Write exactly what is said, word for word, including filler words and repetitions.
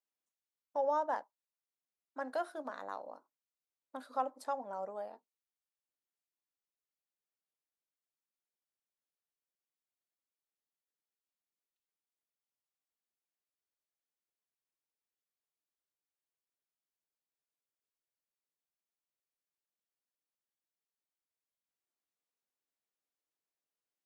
เพราะว่าแบบ มันก็คือหมาเราอะ มันคือความรับผิดชอบของเราด้วยอะ